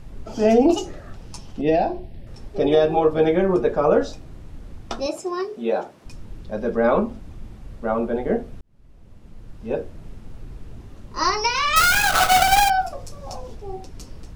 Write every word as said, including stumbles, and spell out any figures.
Thing? Yeah? Can you add more vinegar with the colors? This one? Yeah. Add the brown. Brown vinegar. Yep. Oh no!